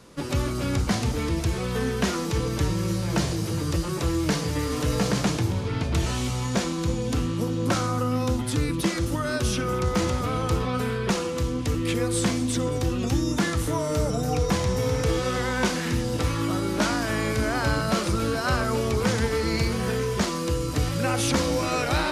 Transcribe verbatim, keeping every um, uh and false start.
Not sure what